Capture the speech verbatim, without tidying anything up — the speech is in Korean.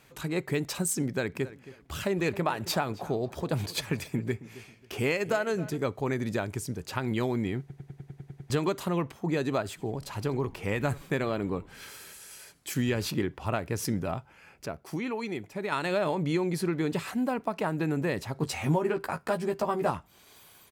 타기에 괜찮습니다. 이렇게 파인데 그렇게 많지 않고 포장도 잘 돼 있는데 계단은 제가 권해드리지 않겠습니다. 장영호님. 자전거 타는 걸 포기하지 마시고 자전거로 계단 내려가는 걸 주의하시길 바라겠습니다. 자, 구일오이 님. 테디 아내가요. 미용 기술을 배운 지 한 달밖에 안 됐는데 자꾸 제 머리를 깎아주겠다고 합니다.